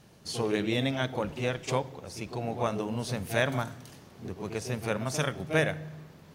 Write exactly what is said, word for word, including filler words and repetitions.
sobrevienen a cualquier shock, así como cuando uno se enferma, después que se enferma se recupera.